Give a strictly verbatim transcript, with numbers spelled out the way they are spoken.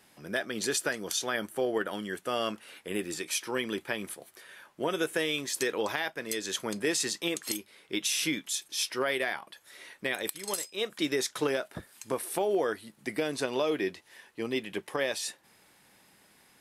And that means this thing will slam forward on your thumb, and it is extremely painful. One of the things that will happen is, is when this is empty, it shoots straight out. Now, if you want to empty this clip before the gun's unloaded, you'll need to depress